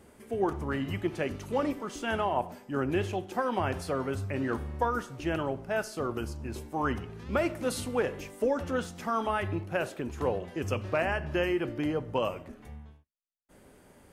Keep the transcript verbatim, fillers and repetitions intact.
four three, you can take twenty percent off your initial termite service and your first general pest service is free. Make the switch. Fortress Termite and Pest Control. It's a bad day to be a bug.